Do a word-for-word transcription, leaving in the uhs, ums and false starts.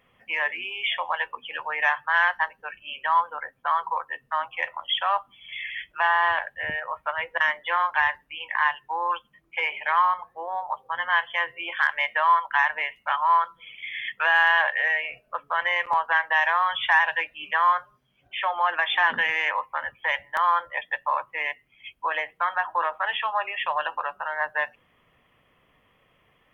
اختیاری، شمال کوکیلوهای رحمت، همینطور ایلام، لرستان، کردستان، کرمانشاه و استان‌های زنجان، قزوین، البرز، تهران، قم، استان مرکزی، همدان، غرب اصفهان و استان مازندران، شرق گیلان، شمال و شرق استان سمنان، ارتفاعات گلستان و خراسان شمالی و شمال خراسان نظر